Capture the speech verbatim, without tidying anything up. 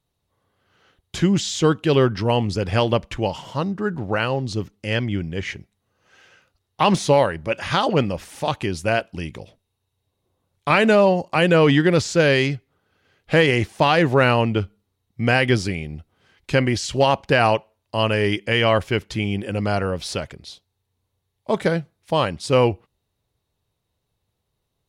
Two circular drums that held up to one hundred rounds of ammunition. I'm sorry, but how in the fuck is that legal? I know, I know, you're going to say, hey, a five-round magazine can be swapped out on a A R fifteen in a matter of seconds. Okay, fine. So